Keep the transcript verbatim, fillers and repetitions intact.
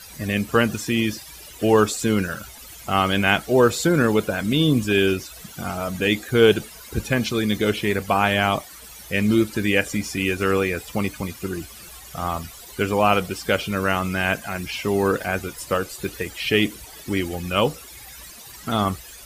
and in parentheses, or sooner. Um, and that or sooner, what that means is uh, they could potentially negotiate a buyout and move to the S E C as early as twenty twenty-three. Um, there's a lot of discussion around that. I'm sure as it starts to take shape, we will know. Um,